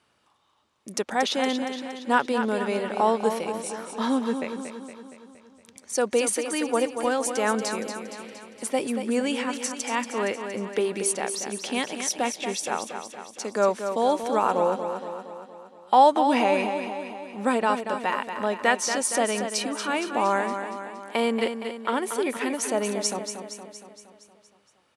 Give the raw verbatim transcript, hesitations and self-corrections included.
depression, depression not being not motivated, motivated, all of the things, all of the things. So basically what it boils down to is that you really have to tackle it in baby steps. You can't expect yourself to go full throttle all the way right off the bat. Like, that's just setting too high a bar, and honestly, you're kind of setting yourself